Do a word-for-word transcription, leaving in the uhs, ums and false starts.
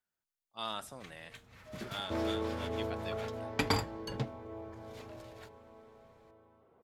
ああ、そうね。うんうんうん。よかったよかった。